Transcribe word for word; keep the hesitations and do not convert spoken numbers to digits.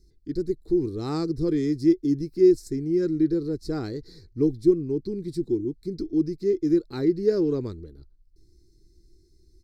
এটাতে খুব রাগ ধরে যে এদিকে সিনিয়র লিডাররা চায় লোকজন নতুন কিছু করুক, কিন্তু ওদিকে এদের আইডিয়া ওরা মানবে না।